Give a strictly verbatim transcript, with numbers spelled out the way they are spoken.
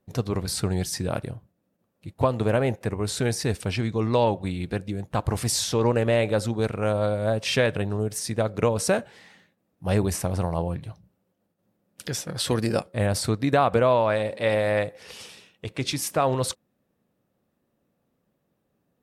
diventato professore universitario. Che quando veramente ero professore universitario e facevo i colloqui per diventare professorone mega super eccetera in università grosse, ma io questa cosa non la voglio. Questa è un'assurdità. È un'assurdità, però è, è, è che ci sta uno